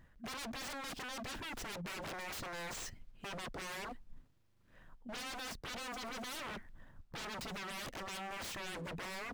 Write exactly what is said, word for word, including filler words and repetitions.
"Then it doesn't make any difference how big the nation is," he replied. "What are those buildings over there?" pointing to the right along the shore of the bay.